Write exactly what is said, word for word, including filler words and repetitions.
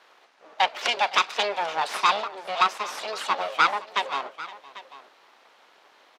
Petit de Catherine de Vaucelles, de l'association syndicale au Prévert.